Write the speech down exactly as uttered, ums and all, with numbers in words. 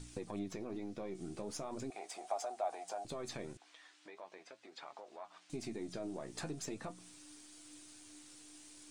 尼泊爾整個應對，唔到三個星期前發生大地震災情。美國地質調查局話，呢次地震為七點四級。